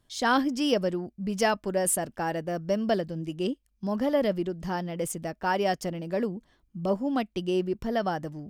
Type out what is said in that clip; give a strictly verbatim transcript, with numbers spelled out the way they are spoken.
ಶಾಹಜಿಯವರು ಬಿಜಾಪುರ ಸರ್ಕಾರದ ಬೆಂಬಲದೊಂದಿಗೆ ಮೊಘಲರ ವಿರುದ್ಧ ನಡೆಸಿದ ಕಾರ್ಯಾಚರಣೆಗಳು ಬಹುಮಟ್ಟಿಗೆ ವಿಫಲವಾದವು.